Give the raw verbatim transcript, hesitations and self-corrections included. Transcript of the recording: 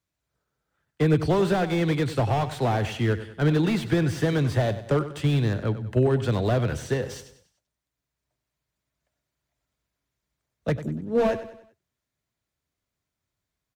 In the closeout game against the Hawks last year, I mean, at least Ben Simmons had thirteen boards and eleven assists. Like, what?